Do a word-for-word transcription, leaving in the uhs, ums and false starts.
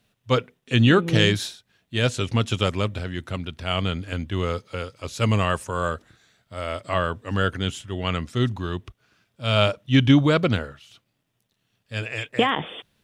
But in your mm-hmm. case, yes, as much as I'd love to have you come to town and, and do a, a, a seminar for our uh, our American Institute of Wine and Food group, uh, you do webinars. And, and, yes.